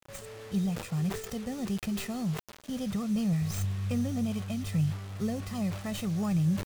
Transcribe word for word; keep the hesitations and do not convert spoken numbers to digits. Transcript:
Electronic stability control. Heated door mirrors. Illuminated entry. Low tire pressure warning.